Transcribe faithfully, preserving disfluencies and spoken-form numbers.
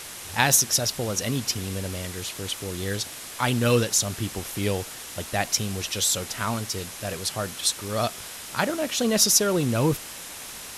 as successful as any team in Amander's first four years. I know that some people feel like that team was just so talented that it was hard to screw up. I don't actually necessarily know if